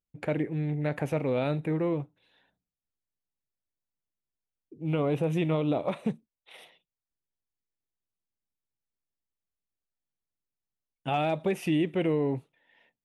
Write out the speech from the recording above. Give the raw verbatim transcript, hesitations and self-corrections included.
Un carri- una casa rodante, bro. No, esa sí no hablaba. Ah, pues sí, pero